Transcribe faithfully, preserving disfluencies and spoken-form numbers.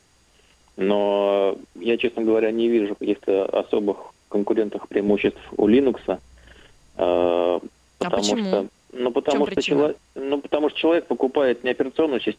Но я, честно говоря, не вижу каких-то особых конкурентных преимуществ у Linux. Э, потому а почему? Что, ну, потому что человек, ну, потому что человек покупает не операционную систему,